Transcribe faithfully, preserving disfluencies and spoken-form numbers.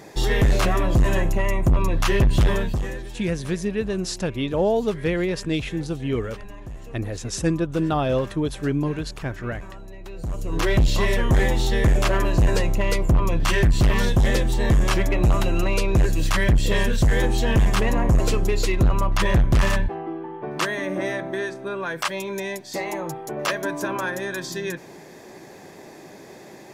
She has visited and studied all the various nations of Europe and has ascended the Nile to its remotest cataract. Some rich shit, rich shit. Diamonds and they came from Egyptian. Drinking on the lean, this description. Description. Man, I got your bitch, she love my pimp. Redhead bitch look like Phoenix. Damn. Every time I hit her, she a